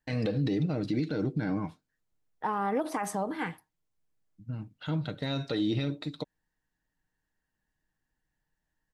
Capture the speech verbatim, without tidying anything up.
Ăn đỉnh điểm là chỉ biết là lúc nào không? À, lúc sáng sớm hả? Ừ. Không, thật ra tùy theo cái